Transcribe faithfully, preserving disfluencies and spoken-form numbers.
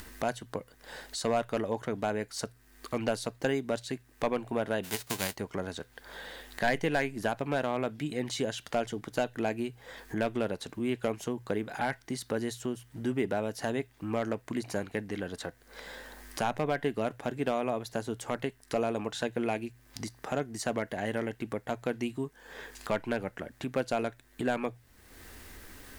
पाँच सवार करला ओखरक बाबेक अन्दाज सत्तरी वर्षिक पवन कुमार राई बेचको घाइते ओक्ला रहेछन्। घाइते लागि झापामा रहला बीएनसी अस्पताल से उपचारको लागि लग्ला रहेछन्। उही क्रमशः करिब आठ तीस बजे सो दुबे बाबा छाबेक मर्ल पुलिस जानकारी दिला रहेछन्। झापाबाट घर फर्किरहला अवस्था सो छटेक चलाला मोटरसाइकल लागि फरक दिशाबाट आइरहला टिप्पर टक्कर दिएको घटना घटला। टिप्पर चालक इलामक